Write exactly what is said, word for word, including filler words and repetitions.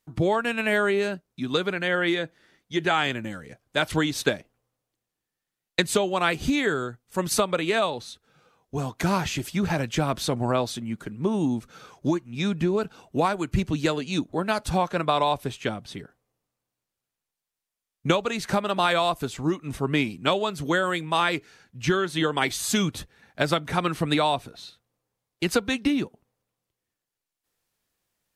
born in an area, you live in an area, you die in an area. That's where you stay. And so when I hear from somebody else, well, gosh, if you had a job somewhere else and you could move, wouldn't you do it? Why would people yell at you? We're not talking about office jobs here. Nobody's coming to my office rooting for me. No one's wearing my jersey or my suit as I'm coming from the office. It's a big deal.